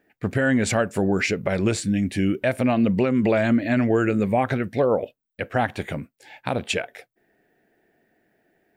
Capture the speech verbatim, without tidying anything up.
preparing his heart for worship by listening to Effing on the Blim Blam, N-word, and the vocative plural, a practicum. How to check.